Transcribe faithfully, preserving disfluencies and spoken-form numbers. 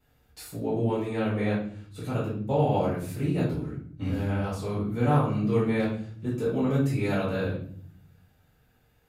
två våningar med så kallade barfredor. Mm. Eh, alltså verandor med lite ornamenterade